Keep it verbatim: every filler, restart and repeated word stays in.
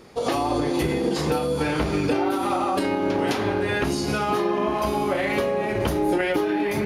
All the kids nothing down when it's snowing.